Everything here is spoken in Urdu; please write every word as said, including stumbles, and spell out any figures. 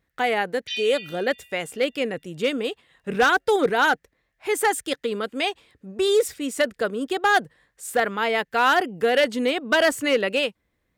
قیادت کے غلط فیصلے کے نتیجے میں راتوں رات حصص کی قیمت میں بیس فیصد کمی کے بعد سرمایہ کار گرجنے برسنے لگے۔